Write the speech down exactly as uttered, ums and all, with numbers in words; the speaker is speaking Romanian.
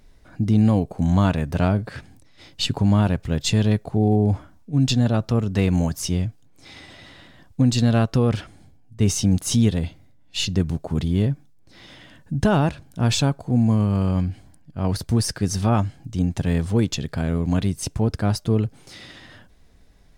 din nou cu mare drag și cu mare plăcere cu un generator de emoție, un generator de simțire și de bucurie, dar, așa cum uh, au spus câțiva dintre voi cei care urmăriți podcastul,